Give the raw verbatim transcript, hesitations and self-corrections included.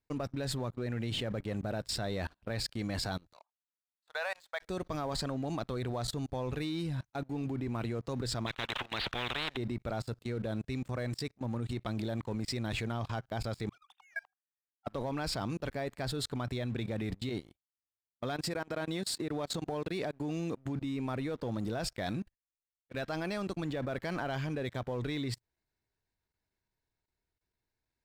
empat belas waktu Indonesia bagian Barat, saya Reski Mesanto. Saudara Inspektur Pengawasan Umum atau Irwasum Polri Agung Budi Marioto bersama Kadif Humas Polri Dedi Prasetyo dan tim forensik memenuhi panggilan Komisi Nasional Hak Asasi atau Komnas H A M terkait kasus kematian Brigadir J. Melansir Antara News, Irwasum Polri Agung Budi Marioto menjelaskan kedatangannya untuk menjabarkan arahan dari Kapolri Listio